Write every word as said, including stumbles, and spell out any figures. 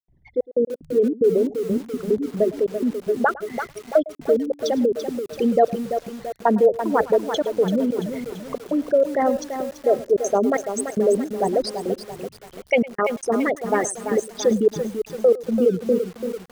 tuyến mười bốn đến bảy phẩy năm độ Bắc, Tây đến một trăm mười kinh Đông. Toàn bộ các hoạt động trong vùng nguy hiểm, có nguy cơ cao động của gió mạnh, gió mạnh lớn và lốc xoáy. Cảnh báo gió mạnh và xả lực trên biển ở vùng biển từ